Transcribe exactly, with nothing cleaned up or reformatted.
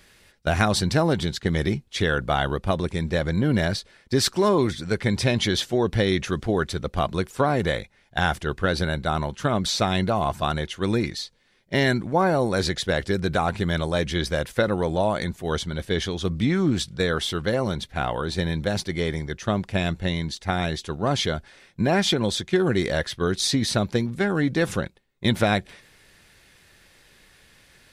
The House Intelligence Committee, chaired by Republican Devin Nunes, disclosed the contentious four-page report to the public Friday after President Donald Trump signed off on its release. And while, as expected, the document alleges that federal law enforcement officials abused their surveillance powers in investigating the Trump campaign's ties to Russia, national security experts see something very different. In fact,